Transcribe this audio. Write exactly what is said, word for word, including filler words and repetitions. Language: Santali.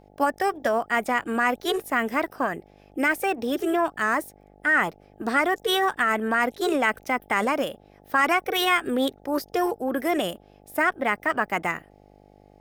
ᱯᱚᱛᱚᱵ ᱫᱚ ᱟᱡᱟᱜ ᱢᱟᱨᱠᱤᱱ ᱥᱟᱸᱜᱷᱟᱨ ᱠᱷᱚᱱ ᱱᱟᱥᱮ ᱰᱷᱤᱨ ᱧᱚᱜ ᱟᱸᱥ ᱟᱨ ᱵᱷᱟᱨᱚᱛᱤᱭᱚ ᱟᱨ ᱢᱟᱨᱠᱤᱱ ᱞᱟᱠᱪᱟᱨ ᱛᱟᱞᱟᱨᱮ ᱯᱷᱟᱨᱟᱠ ᱨᱮᱭᱟᱜ ᱢᱤᱫ ᱯᱩᱥᱴᱟᱹᱣ ᱩᱨᱜᱟᱹᱱᱮ ᱥᱟᱵ ᱨᱟᱠᱟᱵ ᱟᱠᱟᱫᱟ ᱾